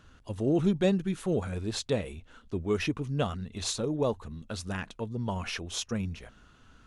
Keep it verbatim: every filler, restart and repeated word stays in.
Of all who bend before her this day, the worship of none is so welcome as that of the martial stranger.